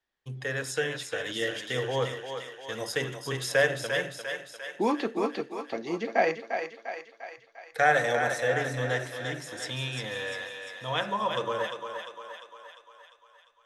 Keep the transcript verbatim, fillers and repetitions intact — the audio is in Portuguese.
Interessante, cara. E é de terror. Eu não sei, tu curte série também? Curto, curto, curto. Pode indicar, indicar, indicar, indicar. Cara, é uma série no Netflix, assim, é... não é nova agora.